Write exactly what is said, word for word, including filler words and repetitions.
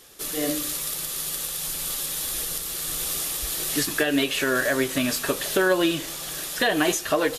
Then just got to make sure everything is cooked thoroughly. It's got a nice color to